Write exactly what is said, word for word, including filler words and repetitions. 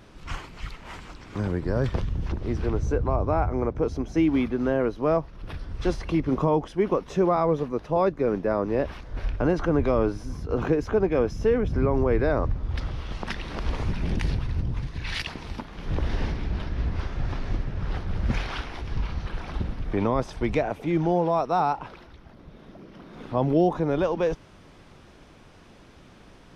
There we go. He's going to sit like that. I'm going to put some seaweed in there as well, just to keep him cold, because we've got two hours of the tide going down yet, and it's going to go as it's going to go a seriously long way down. Be nice if we get a few more like that. I'm walking a little bit.